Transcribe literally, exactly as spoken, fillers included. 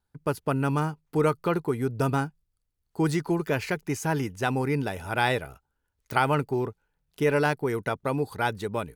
पचपन्नमा पुरक्कडको युद्धमा कोझिकोडका शक्तिशाली जामोरिनलाई हराएर त्रावणकोर केरलाको एउटा प्रमुख राज्य बन्यो।